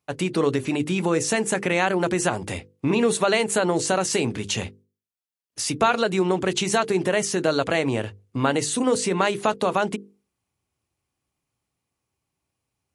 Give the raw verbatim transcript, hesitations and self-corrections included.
a titolo definitivo e senza creare una pesante minusvalenza non sarà semplice. Si parla di un non precisato interesse dalla Premier, ma nessuno si è mai fatto avanti